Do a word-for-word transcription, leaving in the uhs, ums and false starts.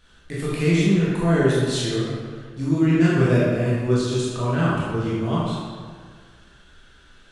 If occasion requires, monsieur, you will remember that man who has just gone out, will you not?"